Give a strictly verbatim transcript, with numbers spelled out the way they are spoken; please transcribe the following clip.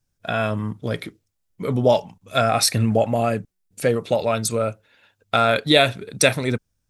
um, like what uh, asking what my favorite plot lines were. Uh, yeah, definitely the